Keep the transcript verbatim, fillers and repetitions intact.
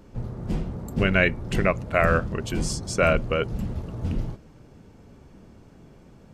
when I turn off the power, which is sad, but